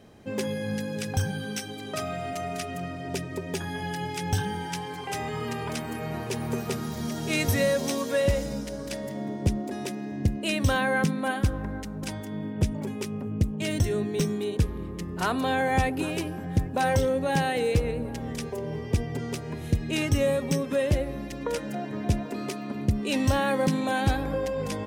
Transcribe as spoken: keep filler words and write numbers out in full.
Idebube Imarama Idumimi Amaragi Barubaye Idebube Imarama